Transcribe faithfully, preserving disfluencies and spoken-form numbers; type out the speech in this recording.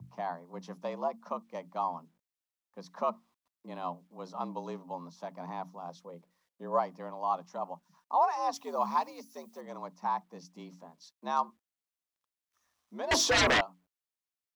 carry, which if they let Cook get going, because Cook, you know, was unbelievable in the second half last week, you're right, they're in a lot of trouble. I want to ask you, though, how do you think they're going to attack this defense? Now, Minnesota